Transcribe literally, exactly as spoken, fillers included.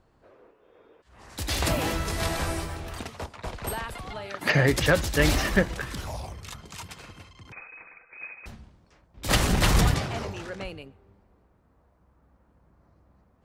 Okay, Jet stinked. One enemy remaining.